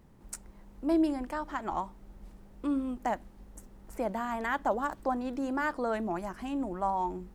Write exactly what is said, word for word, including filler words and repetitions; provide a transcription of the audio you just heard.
ไม่มีเงิน เก้าพัน หรออืมแต่เสียดายนะแต่ว่าตัวนี้ดีมากเลยหมออยากให้หนูลอง